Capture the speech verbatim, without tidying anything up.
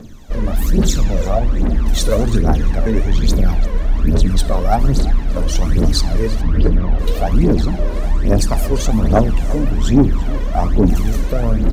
uma força moral extraordinária. Acabei de registrar nas minhas palavras, para sua relação a ele, Farias, esta força moral que conduziu a conduta